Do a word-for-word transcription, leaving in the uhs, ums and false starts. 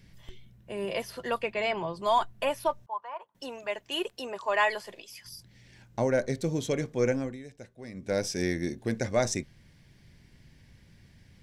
eh, es lo que queremos, ¿no? Eso, poder invertir y mejorar los servicios. Ahora, estos usuarios podrán abrir estas cuentas, eh, cuentas básicas.